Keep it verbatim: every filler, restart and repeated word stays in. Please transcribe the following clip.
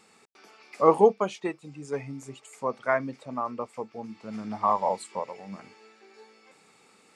Europa steht in dieser Hinsicht vor drei miteinander verbundenen Herausforderungen.